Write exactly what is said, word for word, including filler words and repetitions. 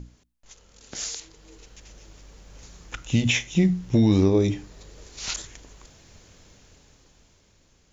птички бузовой.